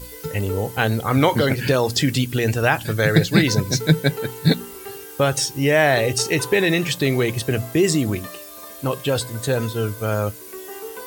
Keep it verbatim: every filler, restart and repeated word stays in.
anymore. And I'm not going to delve too deeply into that for various reasons. But yeah, it's it's been an interesting week. It's been a busy week, not just in terms of uh,